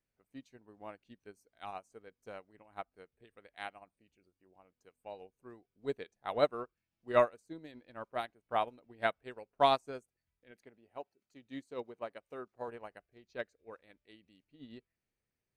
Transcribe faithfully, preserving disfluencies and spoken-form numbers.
for future, and we want to keep this uh, so that uh, we don't have to pay for the add-on features if you wanted to follow through with it. However, we are assuming in our practice problem that we have payroll processed, and it's going to be helped to do so with like a third party, like a Paychex or an A D P.